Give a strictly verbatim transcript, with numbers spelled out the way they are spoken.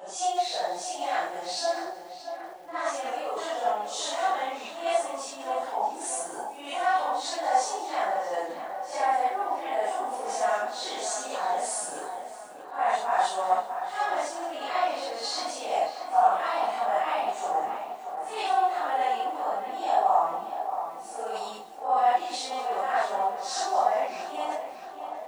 精神信仰更深。那些没有这种使他们与耶稣基督同死、与他同生的信仰的人，将在肉体的祝福下窒息而死。换句话说，他们心里爱这个世界，妨碍他们爱主，最终他们的灵魂灭亡。所以，我们必须有那种使我们与耶